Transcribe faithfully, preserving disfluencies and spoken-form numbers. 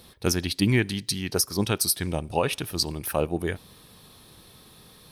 tatsächlich Dinge, die, die das Gesundheitssystem dann bräuchte für so einen Fall, wo wir